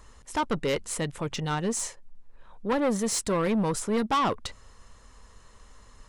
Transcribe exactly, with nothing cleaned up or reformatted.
"Stop a bit," said Fortunatus. "What is this story mostly about?"